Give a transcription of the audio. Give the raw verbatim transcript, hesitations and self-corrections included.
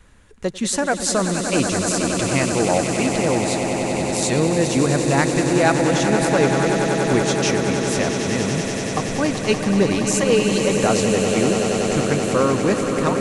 that you set up some agency to handle all the details. As soon as you have enacted the abolition of slavery, which should be this afternoon, appoint a committee, say a dozen of you, to confer with Count